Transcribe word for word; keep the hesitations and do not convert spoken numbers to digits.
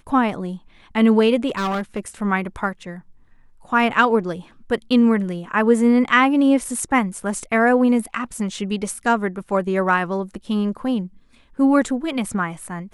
quietly, and awaited the hour fixed for my departure. Quiet outwardly, but inwardly I was in an agony of suspense lest Arowena's absence should be discovered before the arrival of the king and queen, who were to witness my ascent.